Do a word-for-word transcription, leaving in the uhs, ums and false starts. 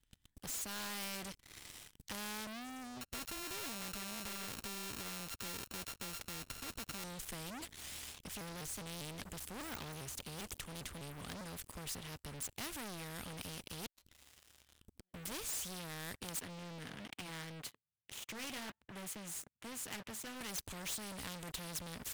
aside, um, I'll go down. I'm going to be, you know, the, the, the, the topical thing. If you're listening before August eighth, twenty twenty-one, though of course it happens every year on eight eight, this year is a new moon, and straight up, this is this episode is partially an advertisement